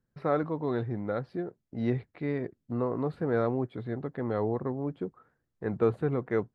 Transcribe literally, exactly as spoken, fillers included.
pasa algo con el gimnasio y es que no, no se me da mucho, siento que me aburro mucho, entonces lo que